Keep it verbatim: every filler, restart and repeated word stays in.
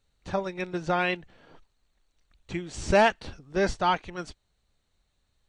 telling InDesign to set this document's